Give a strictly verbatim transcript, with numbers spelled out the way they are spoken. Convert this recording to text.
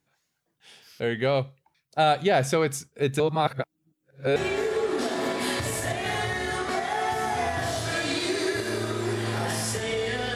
There you go. Uh, yeah, so it's it's a mock. Uh,